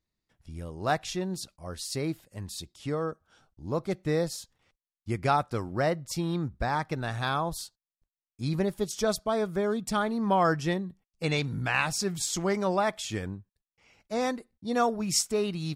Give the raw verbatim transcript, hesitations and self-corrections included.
The elections are safe and secure. Look at this. You got the red team back in the House, even if it's just by a very tiny margin in a massive swing election. And, you know, we stayed even